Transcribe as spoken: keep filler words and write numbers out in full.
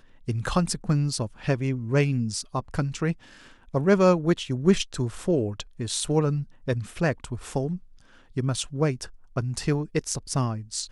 in consequence of heavy rains upcountry, a river which you wish to ford is swollen and flecked with foam, you must wait until it subsides.